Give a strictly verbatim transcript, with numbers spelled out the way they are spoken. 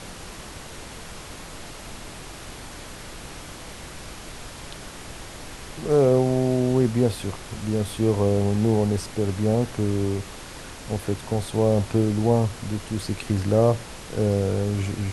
Euh, oui, bien sûr, bien sûr. Euh, nous, on espère bien que, en fait, qu'on soit un peu loin de toutes ces crises-là. Euh, je-